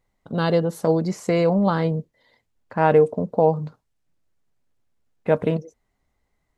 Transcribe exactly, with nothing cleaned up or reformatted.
na área da saúde ser online. Cara, eu concordo. Que eu aprendi.